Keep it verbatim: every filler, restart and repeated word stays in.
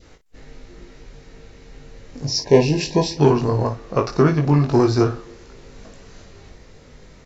Скажи, что сложного? Открыть бульдозер.